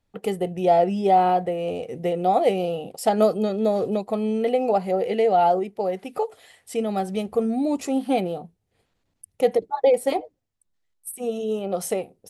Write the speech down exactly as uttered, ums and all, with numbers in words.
porque es del día a día, de, de no, de, o sea, no, no, no, no con el lenguaje elevado y poético, sino más bien con mucho ingenio. ¿Qué te parece? Sí, no sé.